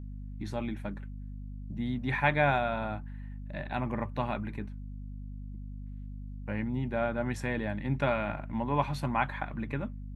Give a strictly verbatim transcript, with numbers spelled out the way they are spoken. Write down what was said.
يصلي الفجر. دي دي حاجة آه، انا جربتها قبل كده. فاهمني؟ ده ده مثال يعني. انت الموضوع ده حصل معاك حق قبل كده؟